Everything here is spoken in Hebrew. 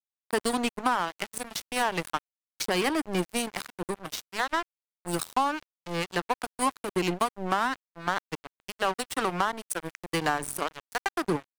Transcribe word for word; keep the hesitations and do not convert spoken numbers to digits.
הכדור נגמר, איך זה משפיע עליך. כשהילד מבין איך הכדור משפיע עליו, הוא יכול אה, לבוא פתוח כדי ללמוד מה, מה, ולהגיד להורים שלו מה אני צריך כדי לעזור. אני רוצה את הכדור,